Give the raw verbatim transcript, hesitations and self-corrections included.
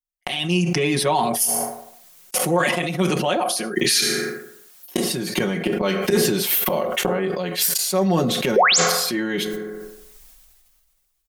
any days off for any of the playoff series. This is going to get, like, this is fucked, right? Like, someone's going to get serious